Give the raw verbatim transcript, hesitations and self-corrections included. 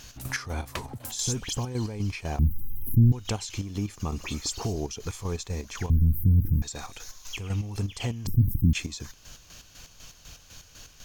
Travel, soaked by a rain shower. Four dusky leaf monkeys pause at the forest edge while their fur dries out. There are more than ten species of